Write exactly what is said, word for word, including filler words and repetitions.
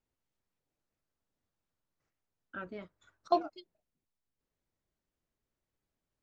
À thế à? Không,